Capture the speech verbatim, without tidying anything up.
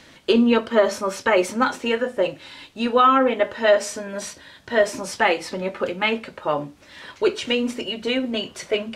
in your personal space. And that's the other thing, you are in a person's personal space when you're putting makeup on, which means that you do need to think